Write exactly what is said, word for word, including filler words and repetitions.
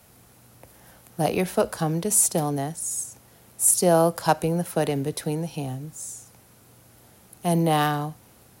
Let your foot come to stillness, still cupping the foot in between the hands. And now